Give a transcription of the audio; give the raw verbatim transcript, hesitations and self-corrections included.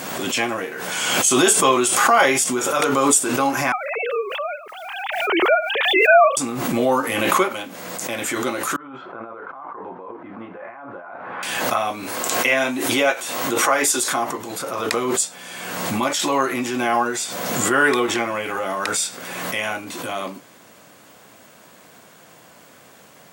for the generator. So this boat is priced with other boats that don't have more in equipment, and if you're going to cruise another comparable boat, you need to add that. Um, and yet the price is comparable to other boats. Much lower engine hours, very low generator hours, and um,